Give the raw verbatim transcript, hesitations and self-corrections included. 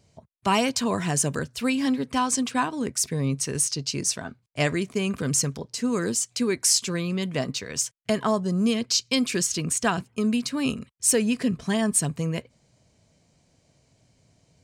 Viator has over three hundred thousand travel experiences to choose from. Everything from simple tours to extreme adventures and all the niche, interesting stuff in between. So you can plan something that